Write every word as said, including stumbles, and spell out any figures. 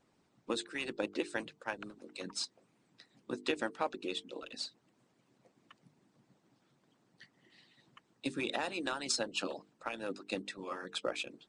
was created by different prime movements with different propagation delays. If we add a non-essential prime implicant to our expression,